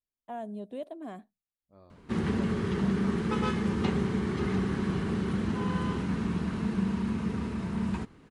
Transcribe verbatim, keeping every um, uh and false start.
À, nhiều tuyết lắm hả? Ờ,